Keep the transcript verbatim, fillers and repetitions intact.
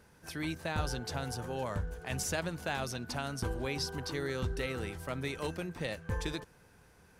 three thousand tons of ore and seven thousand tons of waste material daily from the open pit to the